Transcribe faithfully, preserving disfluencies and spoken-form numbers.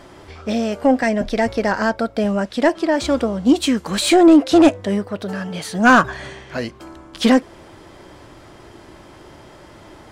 えー、今回のキラキラアート展はキラキラ書道にじゅうごしゅうねん記念ということなんですが、はい、キラ